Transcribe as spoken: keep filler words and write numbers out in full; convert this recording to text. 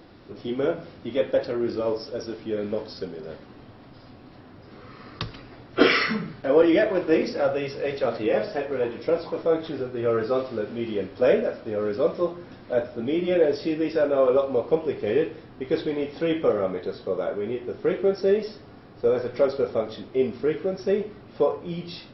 With H I M A, you get better results as if you're not similar. And what you get with these are these H R T Fs, head-related transfer functions, at the horizontal and median plane. That's the horizontal, that's the median. And see, these are now a lot more complicated because we need three parameters for that. We need the frequencies, so there's a transfer function in frequency for each